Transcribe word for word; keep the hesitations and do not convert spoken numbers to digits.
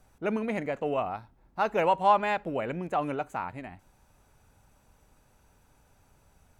แล้วมึงไม่เห็นแก่ตัวเหรอถ้าเกิดว่าพ่อแม่ป่วยแล้วมึงจะเอาเงินรักษาที่ไหน